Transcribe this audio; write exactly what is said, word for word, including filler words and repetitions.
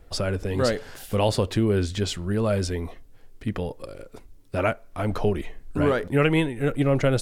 side of things, right. But also too is just realizing people uh, that I, I'm Cody, right? right? You know what I mean? You know, you know what I'm trying to